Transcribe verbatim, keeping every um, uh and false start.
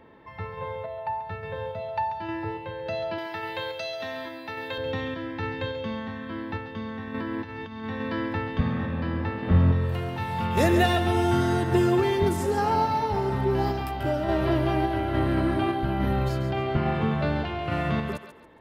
And I would the wings of blackbirds.